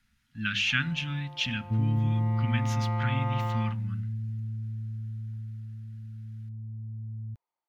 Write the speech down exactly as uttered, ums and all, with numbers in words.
La ŝanĝoj ĉe la povo komencas preni formon.